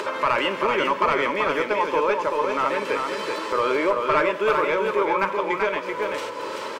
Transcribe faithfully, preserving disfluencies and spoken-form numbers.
Para bien tuyo, no para bien mío. Yo tengo todo hecho, afortunadamente. Pero lo digo para bien tuyo porque es un tío con unas condiciones